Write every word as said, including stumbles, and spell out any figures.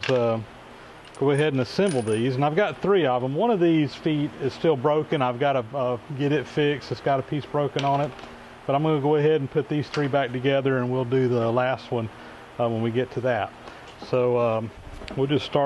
Uh, go ahead and assemble these, and I've got three of them. One of these feet is still broken. I've got to uh, get it fixed. It's got a piece broken on it, but I'm going to go ahead and put these three back together, and we'll do the last one uh, when we get to that. So um, we'll just start